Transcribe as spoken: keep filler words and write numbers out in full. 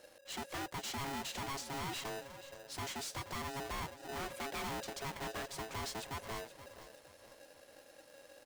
She thought that she had reached her destination, so she stepped out of the boat, not forgetting to take her books and glasses with her.